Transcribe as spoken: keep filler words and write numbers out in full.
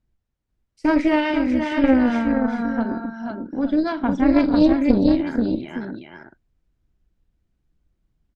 消失的爱人是很很，我觉得好像是一几年。